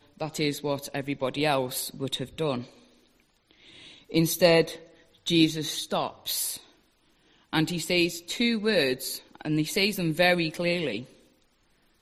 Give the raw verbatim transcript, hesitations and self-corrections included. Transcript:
that is what everybody else would have done. Instead, Jesus stops and he says two words, and he says them very clearly.